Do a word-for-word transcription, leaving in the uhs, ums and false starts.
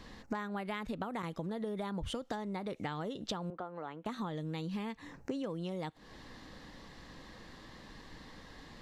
Và ngoài ra thì báo đài cũng đã đưa ra một số tên đã được đổi trong cơn loạn cá hồi lần này ha. Ví dụ như là